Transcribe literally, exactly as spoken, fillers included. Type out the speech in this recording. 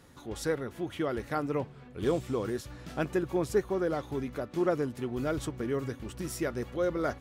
José Refugio Alejandro León Flores ante el Consejo de la Judicatura del Tribunal Superior de Justicia de Puebla.